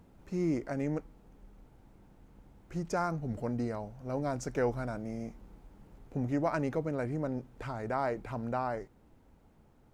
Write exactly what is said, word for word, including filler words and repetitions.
พี่อันนี้พี่จ้างผมคนเดียวแล้วงานสเกลขนาดนี้ผมคิดว่าอันนี้ก็เป็นอะไรที่มันถ่ายได้ทำได้